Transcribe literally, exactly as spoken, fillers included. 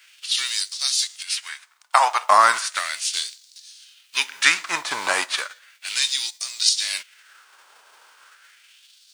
threw me a classic this week. Albert Einstein said, "Look deep into nature, and then you will understand."